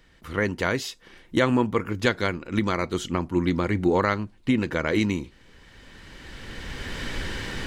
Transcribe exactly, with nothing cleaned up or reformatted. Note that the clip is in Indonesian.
franchise yang memperkerjakan lima ratus enam puluh lima ribu orang di negara ini.